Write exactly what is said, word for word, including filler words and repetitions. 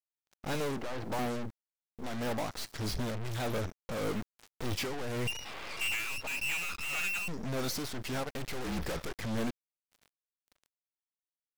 I know the guy's buying my mailbox because, you know, we have a, a H O A. Notice this, if you have an H O A, you've got the community